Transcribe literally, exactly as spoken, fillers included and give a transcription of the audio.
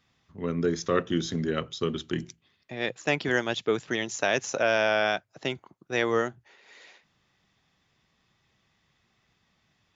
when they start using the app, so to speak. Uh, thank you very much both for your insights. Uh, I think they were